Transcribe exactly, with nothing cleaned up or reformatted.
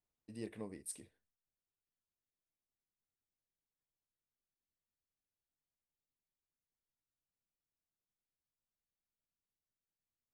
di Dirk Nowitzki.